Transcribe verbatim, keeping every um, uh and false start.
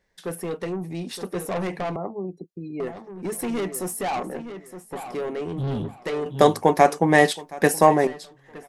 Tipo assim, eu tenho visto o pessoal reclamar muito que isso em rede social, né? Porque eu nem tenho tanto contato com o médico pessoalmente.